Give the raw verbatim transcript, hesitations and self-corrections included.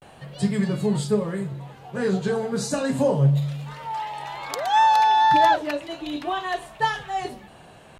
To give you the full story, ladies and gentlemen, Miss Sally Ford. Gracias, Nicky. Buenas tardes.